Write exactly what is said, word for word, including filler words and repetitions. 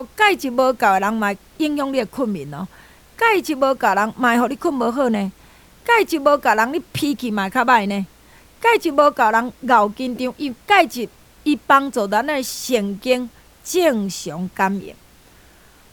钙质无够的人嘛影响你的困眠哦。钙质无够人嘛会互你困无好呢。钙质无够人，你脾气嘛较歹呢。钙质无够人熬紧张，伊钙质伊帮助咱的神经正常感应。